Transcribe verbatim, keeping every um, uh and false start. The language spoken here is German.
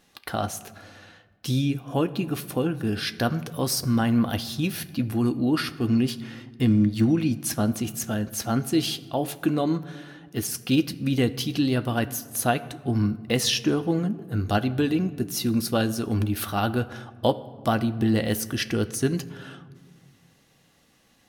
Cast. Die heutige Folge stammt aus meinem Archiv. Die wurde ursprünglich im Juli zweitausendzweiundzwanzig aufgenommen. Es geht, wie der Titel ja bereits zeigt, um Essstörungen im Bodybuilding beziehungsweise um die Frage, ob Bodybuilder essgestört sind.